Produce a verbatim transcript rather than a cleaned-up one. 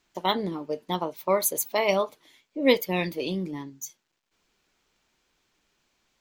Savannah with naval forces failed, he returned to England.